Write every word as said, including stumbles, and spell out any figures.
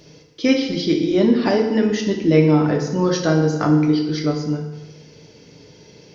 Kirchliche Ehen halten im Schnitt länger als nur standesamtlich geschlossene.